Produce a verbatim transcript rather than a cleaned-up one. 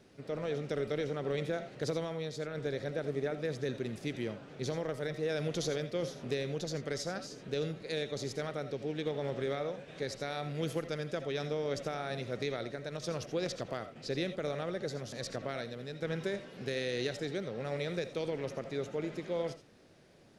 El entorno y es un territorio, es una provincia que se ha tomado muy en serio la inteligencia artificial desde el principio y somos referencia ya de muchos eventos, de muchas empresas, de un ecosistema tanto público como privado que está muy fuertemente apoyando esta iniciativa. Alicante no se nos puede escapar, sería imperdonable que se nos escapara, independientemente de, ya estáis viendo, una unión de todos los partidos políticos.